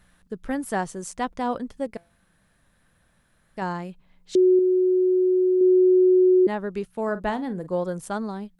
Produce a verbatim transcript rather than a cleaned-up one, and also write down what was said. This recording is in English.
The princesses stepped out into the sky. Never before been in the golden sunlight.